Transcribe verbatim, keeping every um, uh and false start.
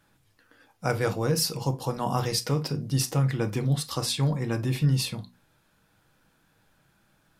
Averroès, reprenant Aristote, distingue la démonstration et la définition.